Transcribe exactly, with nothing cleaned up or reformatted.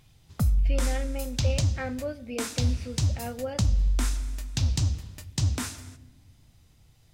Finalmente, ambos vierten sus aguas